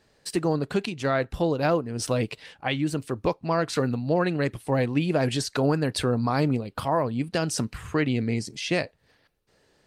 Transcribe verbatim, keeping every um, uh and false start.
to go in the cookie jar, I'd pull it out, and it was like I use them for bookmarks, or in the morning right before I leave, I would just go in there to remind me, like, Carl, you've done some pretty amazing shit.